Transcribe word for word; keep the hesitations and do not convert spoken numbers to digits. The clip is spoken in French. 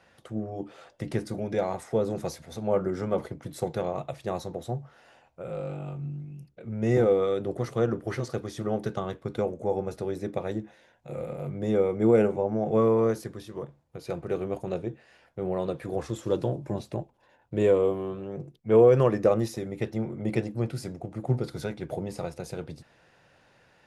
Tout, des quêtes secondaires à foison. Enfin, c'est pour ça, moi, le jeu m'a pris plus de cent heures à, à finir à cent pour cent. Euh, mais euh, donc, moi, je croyais que le prochain serait possiblement peut-être un Harry Potter ou quoi, remasterisé pareil. Euh, mais, euh, mais ouais, vraiment, ouais, ouais, ouais, c'est possible, ouais. C'est un peu les rumeurs qu'on avait. Mais bon, là, on n'a plus grand-chose sous la dent pour l'instant. Mais, euh, mais ouais, ouais, non, les derniers, c'est mécaniquement, mécaniquement et tout, c'est beaucoup plus cool parce que c'est vrai que les premiers, ça reste assez répétitif.